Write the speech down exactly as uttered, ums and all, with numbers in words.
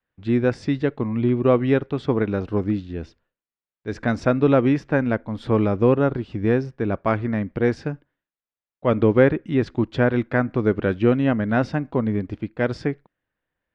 Gida silla con un libro abierto sobre las rodillas, descansando la vista en la consoladora rigidez de la página impresa, cuando ver y escuchar el canto de Brajoni amenazan con identificarse